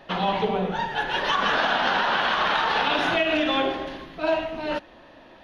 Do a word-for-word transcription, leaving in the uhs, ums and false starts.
I walked away.